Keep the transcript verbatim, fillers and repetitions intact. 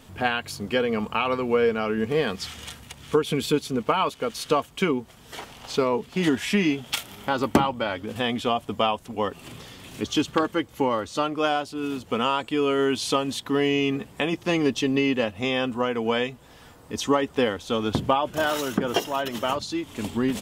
packs and getting them out of the way and out of your hands. The person who sits in the bow's got stuff too, so he or she has a bow bag that hangs off the bow thwart. It's just perfect for sunglasses, binoculars, sunscreen, anything that you need at hand right away. It's right there. So this bow paddler's got a sliding bow seat, can breathe